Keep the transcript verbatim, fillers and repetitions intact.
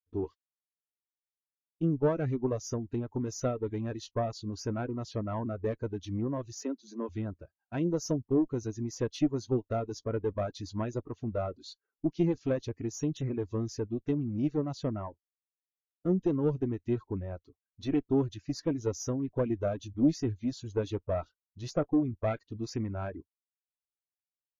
Embora a regulação tenha começado a ganhar espaço no cenário nacional na década de mil novecentos e noventa, ainda são poucas as iniciativas voltadas para debates mais aprofundados, o que reflete a crescente relevância do tema em nível nacional. Antenor Demeterco Neto, diretor de Fiscalização e Qualidade dos Serviços da AGEPAR, destacou o impacto do seminário.